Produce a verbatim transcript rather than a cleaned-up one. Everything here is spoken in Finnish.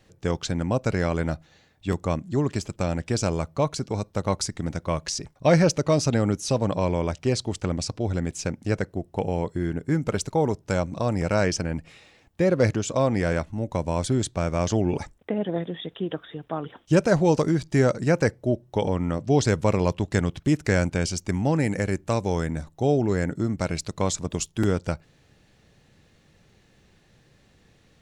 teoksen materiaalina, joka julkistetaan kesällä kaksituhattakaksikymmentäkaksi. Aiheesta kanssani on nyt Savon aalloilla keskustelemassa puhelimitse Jätekukko Oyn ympäristökouluttaja Anja Räisänen. Tervehdys Anja ja mukavaa syyspäivää sulle. Tervehdys ja kiitoksia paljon. Jätehuoltoyhtiö Jätekukko on vuosien varrella tukenut pitkäjänteisesti monin eri tavoin koulujen ympäristökasvatustyötä.